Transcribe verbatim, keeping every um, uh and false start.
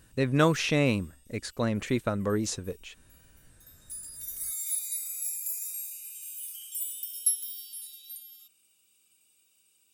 They've no shame, exclaimed Trifon Borisovich.